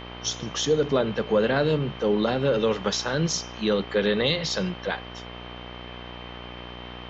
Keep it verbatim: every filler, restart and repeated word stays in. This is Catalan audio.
Construcció de planta quadrada amb teulada a dos vessants i el carener centrat.